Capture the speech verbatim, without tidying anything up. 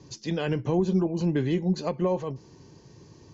ist in einem pausenlosen Bewegungsablauf am